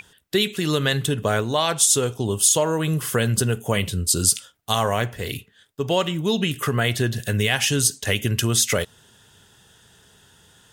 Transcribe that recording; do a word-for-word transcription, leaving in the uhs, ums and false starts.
Deeply lamented by a large circle of sorrowing friends and acquaintances, R I P. The body will be cremated and the ashes taken to Australia.